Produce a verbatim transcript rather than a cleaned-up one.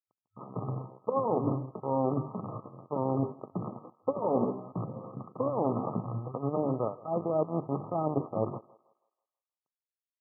Boom, boom, boom, boom, boom. Remember, I got this sound effect.